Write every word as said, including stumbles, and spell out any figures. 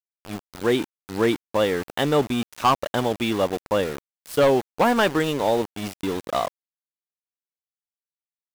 great, great players, M L B, top M L B level players. So, why am I bringing all of these deals up?